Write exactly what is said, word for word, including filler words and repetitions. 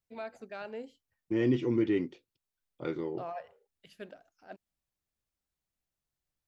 magst du gar nicht? Nee, nicht unbedingt. Also, Oh, ich finde